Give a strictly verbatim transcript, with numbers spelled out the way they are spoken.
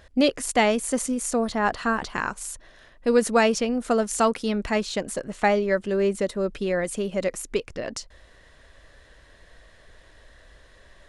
Next day, Sissy sought out Harthouse, who was waiting, full of sulky impatience at the failure of Louisa to appear as he had expected.